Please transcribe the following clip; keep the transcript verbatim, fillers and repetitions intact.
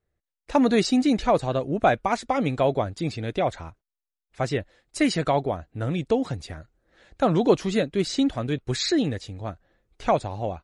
他们对新晋跳槽的五百八十八名高管进行了调查，发现这些高管能力都很强，但如果出现对新团队不适应的情况，跳槽后啊